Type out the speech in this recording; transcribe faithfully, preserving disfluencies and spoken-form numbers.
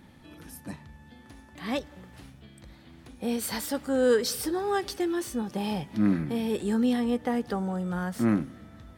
ですね。はい、えー、早速質問が来てますので、うんえー、読み上げたいと思います、うん